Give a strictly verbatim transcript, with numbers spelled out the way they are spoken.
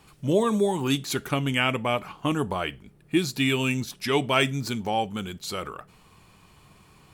More and more leaks are coming out about Hunter Biden, his dealings, Joe Biden's involvement, et cetera.